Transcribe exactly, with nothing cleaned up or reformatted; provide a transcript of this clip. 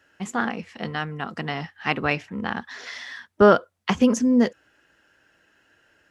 life, and I'm not gonna hide away from that. But I think something that